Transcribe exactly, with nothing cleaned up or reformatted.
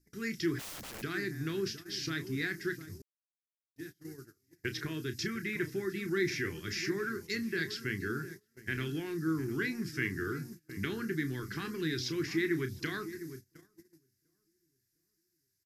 to diagnosed psychiatric disorder. It's called the two D to four D ratio, a shorter index finger and a longer ring finger, known to be more commonly associated with dark